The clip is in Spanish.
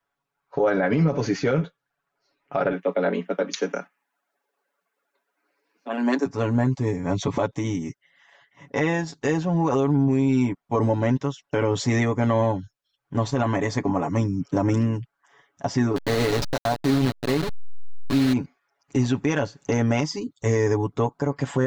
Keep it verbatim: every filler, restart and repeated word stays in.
Juega en la misma posición, ahora le toca la misma camiseta. Totalmente, totalmente. Ansu Fati es, es un jugador muy por momentos, pero sí digo que no, no se la merece como Lamine. Lamine ha sido, eh, ha sido una estrella. Y, y si supieras, eh, Messi eh, debutó, creo que fue